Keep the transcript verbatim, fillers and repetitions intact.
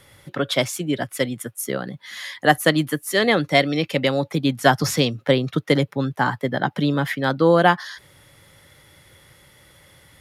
processi di razzializzazione. Razzializzazione è un termine che abbiamo utilizzato sempre in tutte le puntate, dalla prima fino ad ora.